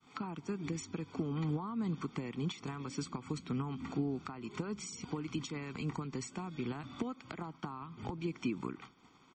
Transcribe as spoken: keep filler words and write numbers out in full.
Carte despre cum oameni puternici, Traian Băsescu a fost un om cu calități politice incontestabile, pot rata obiectivul.